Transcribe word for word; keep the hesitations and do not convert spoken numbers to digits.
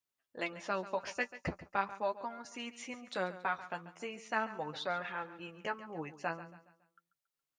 零售服飾及百貨公司簽賬百分之三無上限現金回贈